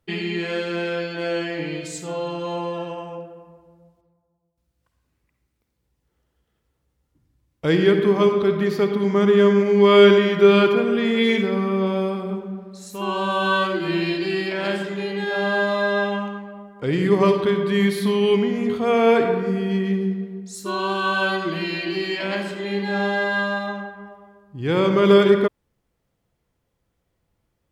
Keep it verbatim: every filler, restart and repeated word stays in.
أيتها القديسة مريم والدة الإله صلي لأجلنا. أيها القديس ميخائيل صلي لأجلنا. يا ملائكة